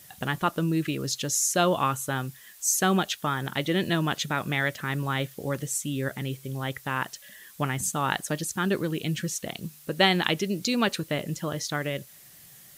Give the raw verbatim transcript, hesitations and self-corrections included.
And I thought the movie was just so awesome, so much fun. I didn't know much about maritime life or the sea or anything like that when I saw it, so I just found it really interesting. But then I didn't do much with it until I started